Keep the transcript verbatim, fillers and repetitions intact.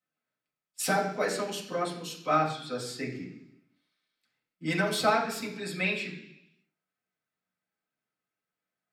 sabe quais são os próximos passos a seguir. E não sabe simplesmente